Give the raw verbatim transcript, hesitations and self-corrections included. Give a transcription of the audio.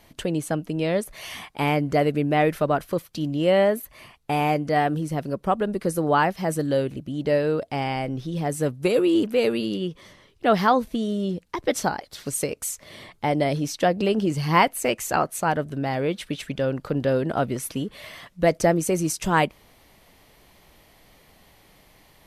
twenty-something years. And uh, they've been married for about fifteen years. And um, he's having a problem because the wife has a low libido and he has a very, very, you know, healthy appetite for sex. And uh, he's struggling. He's had sex outside of the marriage, which we don't condone, obviously. But um, he says he's tried